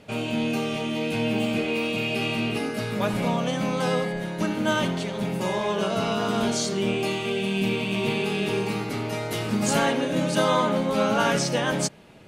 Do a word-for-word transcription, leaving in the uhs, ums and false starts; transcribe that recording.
Why fall in love when I can fall asleep? Time moves on while I stand